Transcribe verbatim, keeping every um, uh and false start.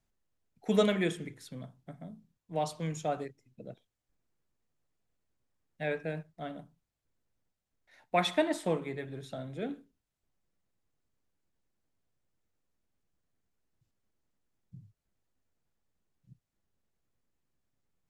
Kullanabiliyorsun bir kısmını. Aha. Vasfın müsaade ettiği kadar. Evet, evet, aynen. Başka ne sorgu edebilir sence?